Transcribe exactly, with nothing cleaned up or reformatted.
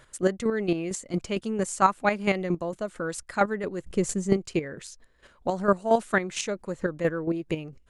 slid to her knees, and taking the soft white hand in both of hers, covered it with kisses and tears, while her whole frame shook with her bitter weeping.